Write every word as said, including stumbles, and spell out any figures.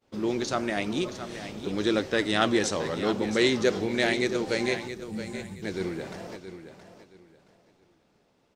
लोगों के सामने आएंगी तो मुझे लगता है कि यहाँ भी ऐसा होगा। लोग मुंबई जब घूमने आएंगे तो वो कहेंगे मैं जरूर जाना है।